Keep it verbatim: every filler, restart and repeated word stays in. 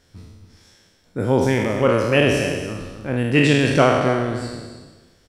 The whole thing about what is medicine, you know? And indigenous doctors,